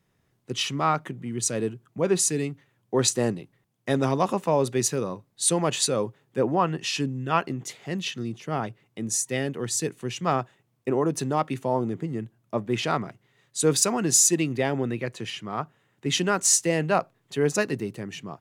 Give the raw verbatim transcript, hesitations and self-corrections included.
that Shema could be recited whether sitting or standing. And the halacha follows Beis Hillel, so much so that one should not intentionally try and stand or sit for Shema in order to not be following the opinion of Beis Shammai. So if someone is sitting down when they get to Shema, they should not stand up to recite the daytime Shema.